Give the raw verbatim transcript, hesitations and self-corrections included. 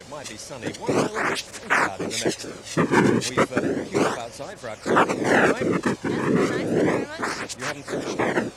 It might be sunny. What about inside in the next room? We've uh, queued up outside for our coffee. Right? Yes, very nice. Thank you very much. You haven't finished yet?